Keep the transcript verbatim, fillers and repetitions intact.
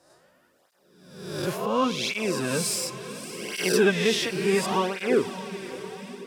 To follow Jesus into the mission he is calling you.